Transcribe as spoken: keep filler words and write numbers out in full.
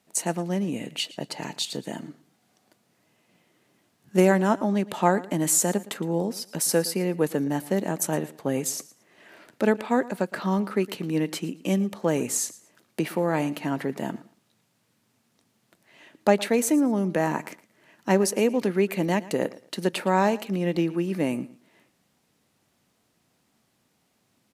have a lineage attached to them. They are not only part in a set of tools associated with a method outside of place, but are part of a concrete community in place before I encountered them. By tracing the loom back, I was able to reconnect it to the tri-community weaving